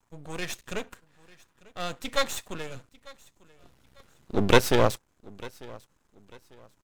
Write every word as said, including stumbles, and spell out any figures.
горещ кръг. А, ти как си, колега? Добре се, аз. Добре се, аз. Добре се, аз.